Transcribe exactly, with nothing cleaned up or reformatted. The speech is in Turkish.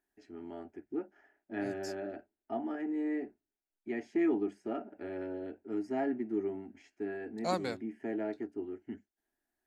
Şimdi mantıklı. Evet. Eee, ama, hani, ya, şey olursa, eee, özel bir durum, işte, ne Abi bileyim, bir felaket olur. Hıh.